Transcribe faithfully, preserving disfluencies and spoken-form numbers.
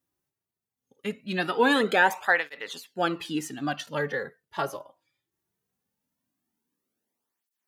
it, you know, the oil and gas part of it is just one piece in a much larger puzzle.